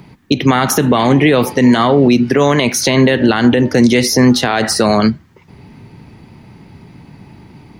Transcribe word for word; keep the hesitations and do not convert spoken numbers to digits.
It marks the boundary of the now withdrawn extended London Congestion Charge Zone.